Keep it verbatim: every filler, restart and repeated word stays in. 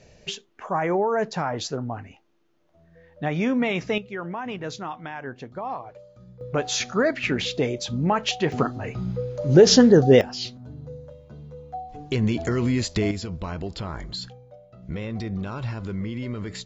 prioritize their money. Now, you may think your money does not matter to God, but Scripture states much differently. Listen to this. In the earliest days of Bible times, man did not have the medium of exchange